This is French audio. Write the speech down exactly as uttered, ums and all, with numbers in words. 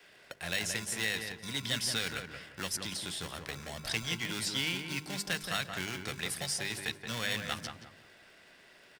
À la S N C F, il est bien le seul. Lorsqu'il se sera pleinement imprégné du dossier, il constatera que, comme les Français, fêtent Noël mardi.